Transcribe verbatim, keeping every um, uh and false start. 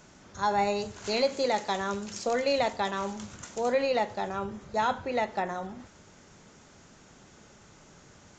அவை எழுத்திலக்கணம், சொல்லிலக்கணம், பொருளிலக்கணம், யாப்பிலக்கணம்,